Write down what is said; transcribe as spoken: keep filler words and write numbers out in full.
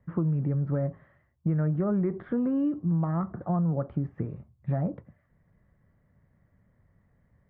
mediums where, you know, you're literally marked on what you say, right?